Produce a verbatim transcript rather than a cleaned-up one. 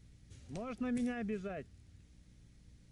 Можно меня обижать?